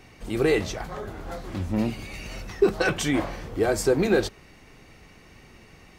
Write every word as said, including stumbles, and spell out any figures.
i vređa. Mm-hmm. Znači, ja sam inače